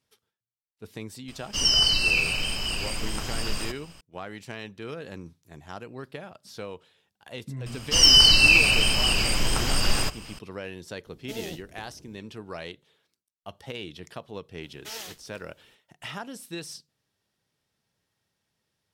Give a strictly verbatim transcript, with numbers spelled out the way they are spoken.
the things that you talked about. What were you trying to do? Why were you trying to do it? And, and how did it work out? So it's, it's a very doable process. You're not asking people to write an encyclopedia. You're asking them to write a page, a couple of pages, et cetera. How does this